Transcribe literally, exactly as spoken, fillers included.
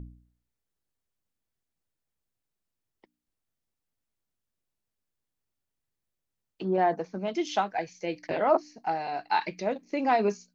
Yeah, the fermented shark I stayed clear of. Uh, I I don't think I was